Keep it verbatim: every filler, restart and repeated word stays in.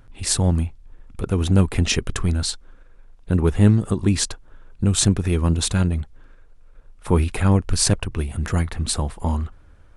He saw me, but there was no kinship between us, and with him, at least, no sympathy of understanding, for he cowered perceptibly and dragged himself on.